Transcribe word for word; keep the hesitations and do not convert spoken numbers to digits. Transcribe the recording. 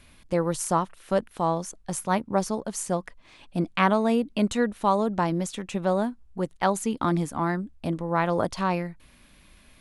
There were soft footfalls, a slight rustle of silk, and Adelaide entered, followed by Mister Travilla, with Elsie on his arm, in bridal attire.